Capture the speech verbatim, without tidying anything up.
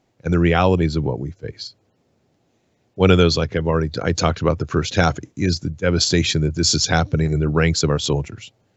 and the realities of what we face. One of those, like I've already, I talked about the first half, is the devastation that this is happening in the ranks of our soldiers.